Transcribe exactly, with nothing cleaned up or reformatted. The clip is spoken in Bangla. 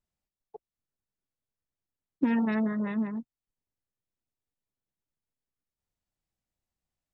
হুম হুম হুম হুম হুম।